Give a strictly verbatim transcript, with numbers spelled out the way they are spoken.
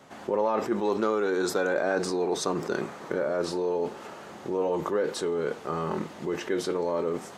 What a lot of people have noted is that it adds a little something. It adds a little, little grit to it, um, which gives it a lot of